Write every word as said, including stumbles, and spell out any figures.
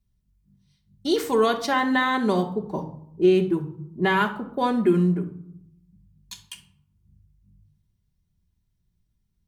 Ifuru ọcha na-anọ ọkụkọ edo na akwụkwọ ndụ ndụ.